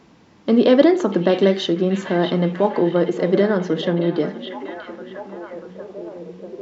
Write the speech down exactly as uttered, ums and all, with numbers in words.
And the evidence of the backlash against her and a walkover is evident on social media.